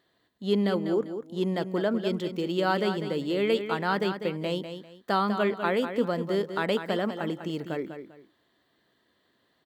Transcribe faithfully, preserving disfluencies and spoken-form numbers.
இன்ன ஊர் இன்ன குலம் என்று தெரியாத இந்த ஏழை அனாதைப் பெண்ணை தாங்கள் அழைத்து வந்து அடைக்கலம் அளித்தீர்கள்.